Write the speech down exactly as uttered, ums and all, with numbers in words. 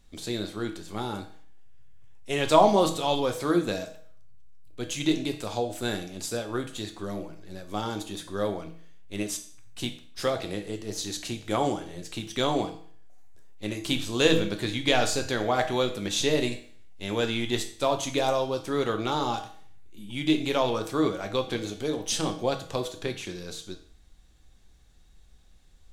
I'm seeing this root that's fine. And it's almost all the way through that, but you didn't get the whole thing. And so that root's just growing, and that vine's just growing, and it's keep trucking. It, it it's just keep going, and it keeps going, and it keeps living because you guys sit there and whacked away with the machete, and whether you just thought you got all the way through it or not, you didn't get all the way through it. I go up there and there's a big old chunk. We'll have to post a picture of this, but